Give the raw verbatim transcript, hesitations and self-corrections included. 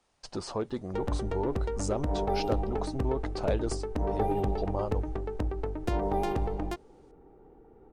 des heutigen Luxemburg samt Stadt Luxemburg Teil des Imperium Romanum.